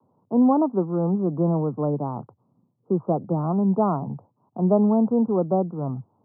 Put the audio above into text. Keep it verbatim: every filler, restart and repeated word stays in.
In one of the rooms, a dinner was laid out. She sat down and dined, and then went into a bedroom.